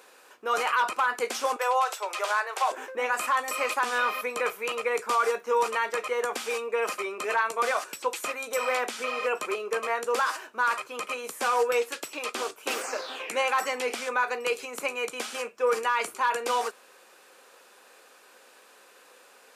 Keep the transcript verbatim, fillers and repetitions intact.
너네 아빠한테 좀 배워 존경하는 법. 내가 사는 세상은 핑글핑글 거려도 난 절대로 핑글핑글 안 거려. 속쓰리게 왜 핑글핑글 맴돌아. My think is always tinkle tinkle. 내가 듣는 음악은 내 인생의 뒷팀돌. 나의 스타일은 너무